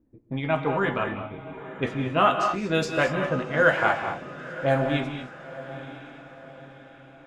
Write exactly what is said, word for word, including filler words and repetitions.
and you don't have to worry about anything. If you do not see this, that means an error happened, and we've